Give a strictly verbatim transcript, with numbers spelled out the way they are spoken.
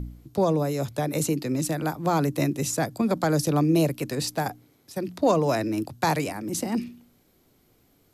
puoluejohtajan esiintymisellä vaalitentissä, kuinka paljon sillä on merkitystä sen puolueen niin kuin pärjäämiseen?